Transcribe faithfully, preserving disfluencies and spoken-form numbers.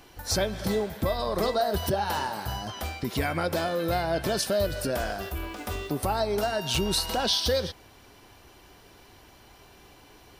Senti un po' Roberta, ti chiama dalla trasferta, tu fai la giusta scelta.